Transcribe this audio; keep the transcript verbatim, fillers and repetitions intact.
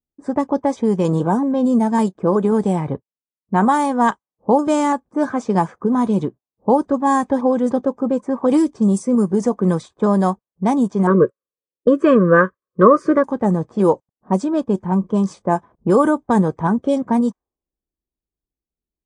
スダコタ州でにばんめに長い橋梁である。名前は、ホーベアッツ橋が含まれる、フォートバートホールド特別保留地に住む部族の主張の名にちなむ。以前は、ノースダコタの地を初めて探検したヨーロッパの探検家に